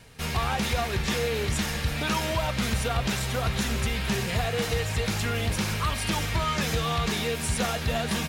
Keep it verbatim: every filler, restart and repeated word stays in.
Ideologies, little weapons of destruction, deep inheritance in dreams. I'm still burning on the inside. There's a